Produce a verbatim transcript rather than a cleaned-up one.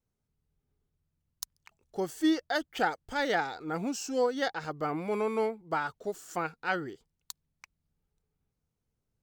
Kofi atwa paya a n'ahosuo yɛ ahabammono no baako fa awe.